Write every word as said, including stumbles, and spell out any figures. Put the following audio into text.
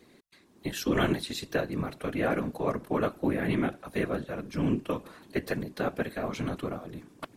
Nessuna necessità di martoriare un corpo la cui anima aveva già raggiunto l'eternità per cause naturali.